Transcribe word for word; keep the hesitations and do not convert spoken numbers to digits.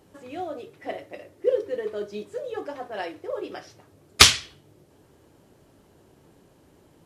ようにくるくるくるくると実によく働いておりました。